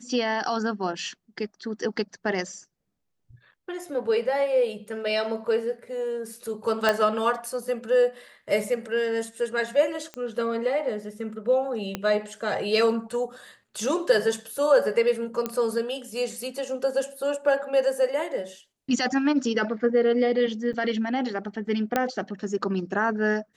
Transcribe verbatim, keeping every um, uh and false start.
aos avós. O que é que tu, o que é que te parece? Parece uma boa ideia e também é uma coisa que se tu quando vais ao norte são sempre é sempre as pessoas mais velhas que nos dão olheiras, é sempre bom e vai buscar e é onde tu te juntas as pessoas, até mesmo quando são os amigos e as visitas, juntas as pessoas para comer as alheiras. Exatamente, e dá para fazer alheiras de várias maneiras, dá para fazer em pratos, dá para fazer como entrada.